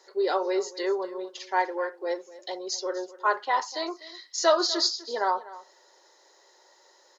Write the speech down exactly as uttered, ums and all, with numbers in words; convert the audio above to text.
we always do when we try to work with any sort of podcasting. So it was just, you know,